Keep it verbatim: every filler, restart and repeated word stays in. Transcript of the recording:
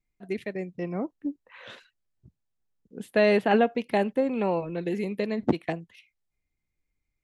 diferente, ¿no? Ustedes a lo picante no, no le sienten el picante.